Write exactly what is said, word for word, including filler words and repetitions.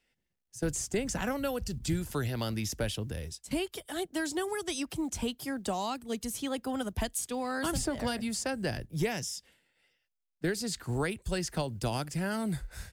So it stinks. I don't know what to do for him on these special days. Take. I, there's nowhere that you can take your dog. Like, does he like go into the pet store? Or I'm so glad you said that. Yes. There's this great place called Dogtown.